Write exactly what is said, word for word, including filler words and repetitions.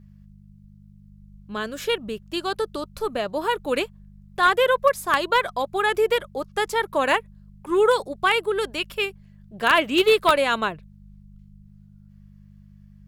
মানুষের ব্যক্তিগত তথ্য ব্যবহার করে তাদের ওপর সাইবার অপরাধীদের অত্যাচার করার ক্রুর উপায়গুলো দেখে গা রি রি করে আমার।